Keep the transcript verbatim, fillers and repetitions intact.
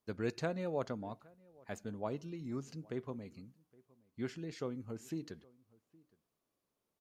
The Britannia watermark has been widely used in papermaking, usually showing her seated.